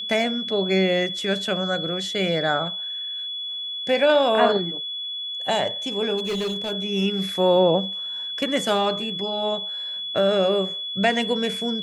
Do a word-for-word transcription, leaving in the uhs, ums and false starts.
tempo che ci facciamo una crociera, però Allora, eh, ti volevo chiedere un po' di info, che ne so, tipo, eh, bene come funziona